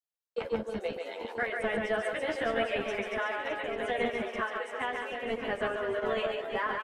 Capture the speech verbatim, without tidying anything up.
It looks amazing. Right, so I just finished filming a TikTok. I started TikTok this past week because I was a little late at that.